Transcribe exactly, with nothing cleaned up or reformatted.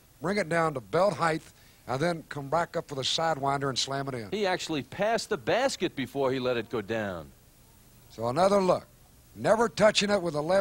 bring it down to belt height, and then come back up with a sidewinder and slam it in. He actually passed the basket before he let it go down. So another look. Never touching it with the left.